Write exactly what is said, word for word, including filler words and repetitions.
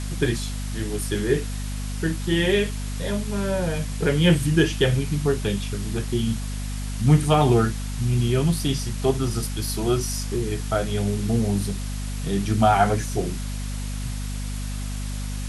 triste de você ver, porque é uma. Pra minha vida, acho que é muito importante. A vida tem muito valor. E eu não sei se todas as pessoas eh, fariam um bom uso eh, de uma arma de fogo.